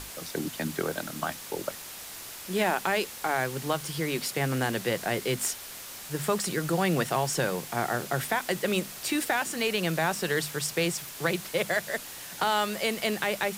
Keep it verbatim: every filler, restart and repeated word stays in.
so we can do it in a mindful way. Yeah, I, I would love to hear you expand on that a bit. I, it's the folks that you're going with also are, are fa- I mean, two fascinating ambassadors for space right there. Um, and and I, I